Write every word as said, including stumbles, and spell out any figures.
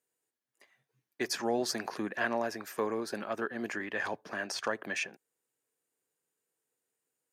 Its roles include analyzing photos and other imagery to help plan strike missions.